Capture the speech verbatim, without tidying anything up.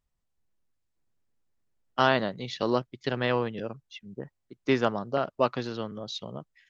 Aynen, inşallah bitirmeye oynuyorum şimdi. Bittiği zaman da bakacağız ondan sonra.